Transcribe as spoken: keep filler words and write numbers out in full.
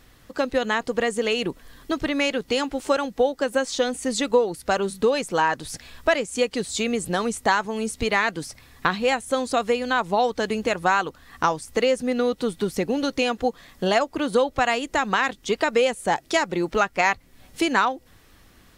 No Campeonato Brasileiro, no primeiro tempo foram poucas as chances de gols para os dois lados. Parecia que os times não estavam inspirados. A reação só veio na volta do intervalo. Aos três minutos do segundo tempo, Léo cruzou para Itamar de cabeça, que abriu o placar. Final